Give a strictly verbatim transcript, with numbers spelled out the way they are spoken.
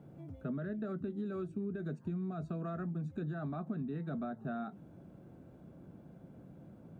Kamar yadda watakila wasu daga cikin masu sauraron bin suka ji a makon da ya gabata,